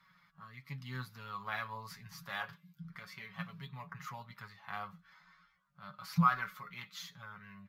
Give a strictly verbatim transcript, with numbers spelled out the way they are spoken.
Uh, you could use the levels instead, because here you have a bit more control because you have uh, a slider for each um,